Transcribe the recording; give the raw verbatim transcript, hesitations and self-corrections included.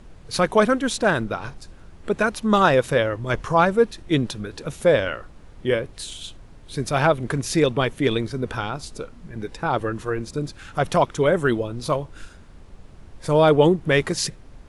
Yes, I quite understand that, but that's my affair, my private, intimate affair. Yet, since I haven't concealed my feelings in the past, in the tavern, for instance, I've talked to everyone, so... so I won't make a scene.